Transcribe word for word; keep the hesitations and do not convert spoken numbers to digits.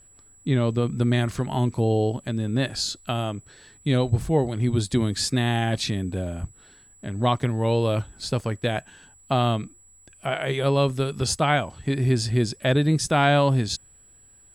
you know, the the Man from U N C L and then this. Um, you know, before when he was doing Snatch and uh, and Rock and Rolla, stuff like that. Um, I, I love the, the style, his his editing style, his